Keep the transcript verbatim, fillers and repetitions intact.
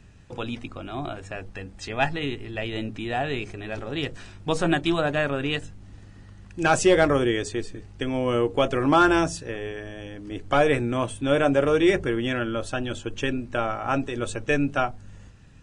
político, ¿no? O sea, te llevas la, la identidad de General Rodríguez. ¿Vos sos nativo de acá de Rodríguez? Nací acá en Rodríguez, sí, sí. Tengo cuatro hermanas. Eh, mis padres no, no eran de Rodríguez, pero vinieron en los años ochenta, antes, los setenta,